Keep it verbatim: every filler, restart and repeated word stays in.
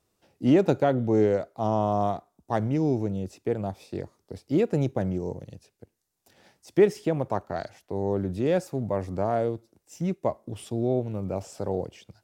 И это как бы а, помилование теперь на всех. То есть, и это не помилование теперь. Теперь схема такая, что людей освобождают типа условно-досрочно.